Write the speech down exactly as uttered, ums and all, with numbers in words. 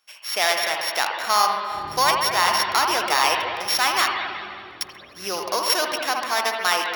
sarahtrends.com forward slash audio guide and sign up. You'll also become part of my